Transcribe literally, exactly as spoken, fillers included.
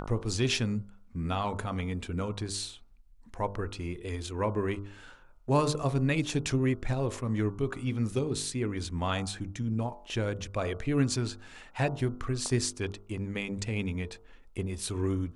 proposition, now coming into notice, property is robbery, was of a nature to repel from your book even those serious minds who do not judge by appearances, had you persisted in maintaining it in its rude